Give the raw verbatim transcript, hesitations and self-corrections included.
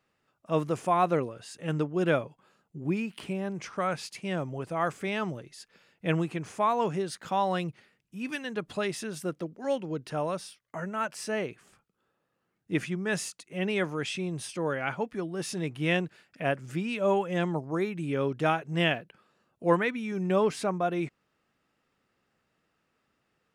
of the fatherless and the widow. We can trust him with our families, and we can follow his calling even into places that the world would tell us are not safe. If you missed any of Rasheen's story, I hope you'll listen again at V O M radio dot net. Or maybe you know somebody